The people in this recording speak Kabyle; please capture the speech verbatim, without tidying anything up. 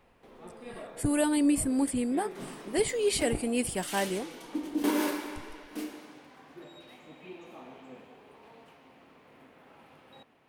Tura imi temmut yemma, d acu i yi-icerken yid-k a xali?